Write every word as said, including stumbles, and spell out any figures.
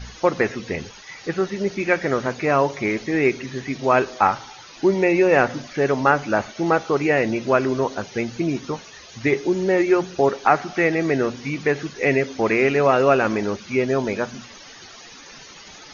por b sub n. Eso significa que nos ha quedado que f de x es igual a un medio de a sub cero más la sumatoria de n igual uno hasta infinito de un medio por a sub n menos i b sub n por e elevado a la menos i n omega sub.